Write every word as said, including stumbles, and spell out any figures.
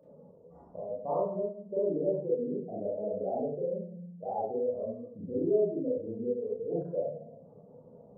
पाँच वक्त का यह शरीर अल्लाह ताला बनाए रखे हैं ताकि हम दुनिया की मशगूलियतों से उठकर